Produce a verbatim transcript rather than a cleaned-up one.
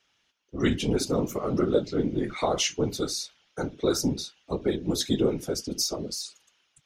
The region is known for unrelentingly harsh winters and pleasant, albeit mosquito-infested, summers.